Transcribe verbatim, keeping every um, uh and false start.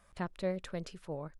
Chapter twenty-four.